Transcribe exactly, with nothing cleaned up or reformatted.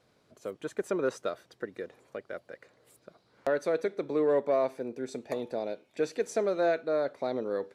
So just get some of this stuff. It's pretty good, like that thick. So. Alright, so I took the blue rope off and threw some paint on it. Just get some of that uh, climbing rope.